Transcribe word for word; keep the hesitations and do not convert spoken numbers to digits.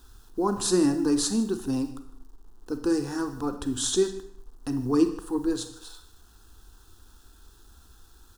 Once in, they seem to think that they have but to sit and wait for business.